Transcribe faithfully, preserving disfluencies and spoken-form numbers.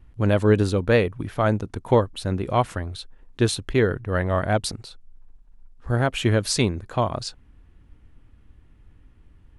Whenever it is obeyed, we find that the corpse and the offerings disappear during our absence. Perhaps you have seen the cause.